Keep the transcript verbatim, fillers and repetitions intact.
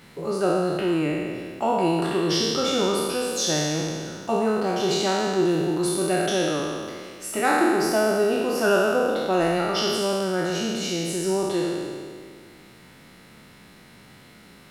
Ozdobny ogień, który szybko się rozprzestrzenił, objął także ściany budynku gospodarczego. Straty powstałe w wyniku celowego podpalenia oszacowano na dziesięć tysięcy złotych.